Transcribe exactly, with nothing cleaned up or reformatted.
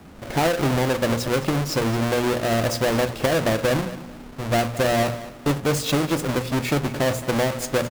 Apparently none of them is working, so you may uh, as well not care about them. But uh, if this changes in the future because the mods get